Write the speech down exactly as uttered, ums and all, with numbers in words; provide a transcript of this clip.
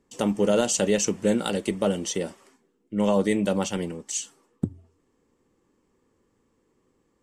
temporades seria suplent a l'equip valencià, no gaudint de massa minuts.